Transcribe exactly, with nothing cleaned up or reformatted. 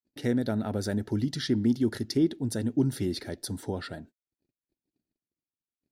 käme dann aber seine politische Mediokrität und seine Unfähigkeit zum Vorschein.